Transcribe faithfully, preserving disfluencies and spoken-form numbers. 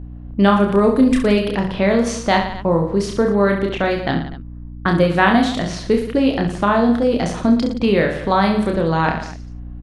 Not a broken twig, a careless step, or a whispered word betrayed them, and they vanished as swiftly and silently as hunted deer flying for their lives.